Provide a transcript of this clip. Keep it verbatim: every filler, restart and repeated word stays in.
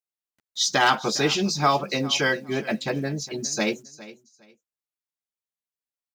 Staff positions help ensure good attendance in safe